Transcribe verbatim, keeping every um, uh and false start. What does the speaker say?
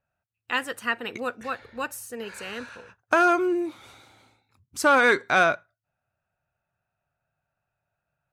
As it's happening, what what what's an example? Um, so uh,